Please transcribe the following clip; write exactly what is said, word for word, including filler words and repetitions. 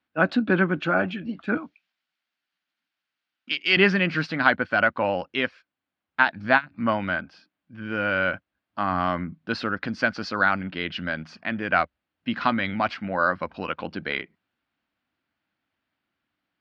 That's a bit of a tragedy, too. It is an interesting hypothetical if at that moment the um, the sort of consensus around engagement ended up becoming much more of a political debate.